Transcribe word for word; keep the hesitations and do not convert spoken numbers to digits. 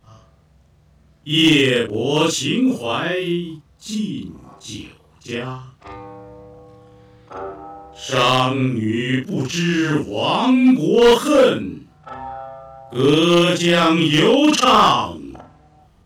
夜泊秦淮近酒家，商女不知亡国恨，隔江犹唱